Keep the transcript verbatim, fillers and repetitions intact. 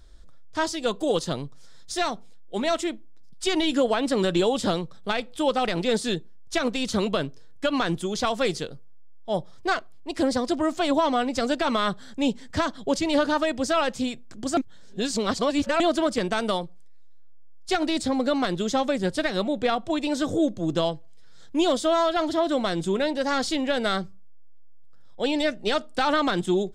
它是一个过程，是要我们要去建立一个完整的流程来做到两件事：降低成本跟满足消费者。哦，那你可能想，这不是废话吗？你讲这干嘛？你看，我请你喝咖啡，不是要来提，不是你是什么什么东西？没有这么简单的哦。降低成本跟满足消费者这两个目标不一定是互补的哦。你有时候要让消费者满足，那你得他的信任啊。哦，因为你要你要达到他满足，